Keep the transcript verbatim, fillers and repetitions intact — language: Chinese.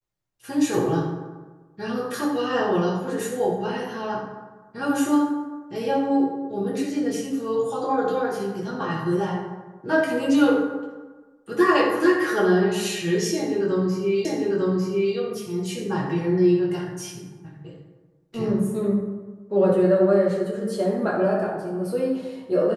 分手了，然后他不爱我了，或者说我不爱他了，然后说，哎，要不我们之间的幸福花多少多少钱给他买回来，那肯定就不太不太可能实现这个东西，现这个东西用钱去买别人的一个感情，我感觉这样子。嗯嗯，我觉得我也是，就是钱是买不来感情的，所以有的